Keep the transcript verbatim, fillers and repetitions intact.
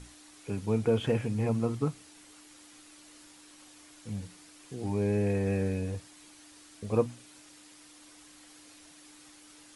طيب وانت شايف ان هي مناسبة؟ مم. و... وجربت